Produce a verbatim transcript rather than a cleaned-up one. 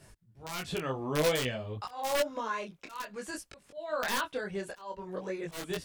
Bronson Arroyo. Oh my God. Was this before or after his album related? Oh, this